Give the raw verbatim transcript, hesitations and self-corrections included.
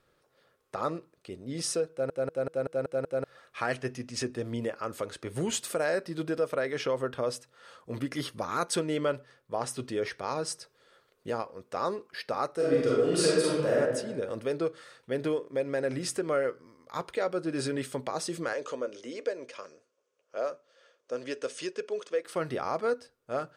Dann genieße deine, deine, deine, deine, deine, deine, deine, halte dir diese Termine anfangs bewusst frei, die du dir da freigeschaufelt hast, um wirklich wahrzunehmen, was du dir ersparst. Ja, und dann starte mit der Umsetzung deiner Ziele. Und wenn du, wenn du, wenn meine Liste mal abgearbeitet ist und ich vom passiven Einkommen leben kann, ja, dann wird der vierte Punkt wegfallen, die Arbeit. Ja,